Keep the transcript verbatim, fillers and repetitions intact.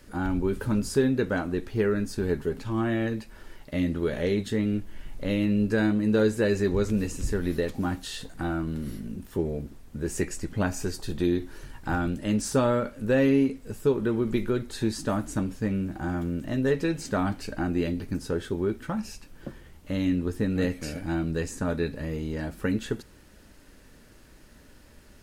Um, we're concerned about their parents who had retired and were aging. And um, in those days, there wasn't necessarily that much um, for the sixty-plussers to do. Um, and so they thought it would be good to start something. Um, and they did start uh, the Anglican Social Work Trust. And within that, okay. um, they started a uh, friendship.